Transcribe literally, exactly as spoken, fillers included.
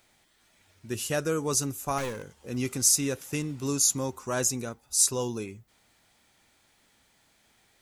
The header was on fire, and you can see a thin blue smoke rising up slowly.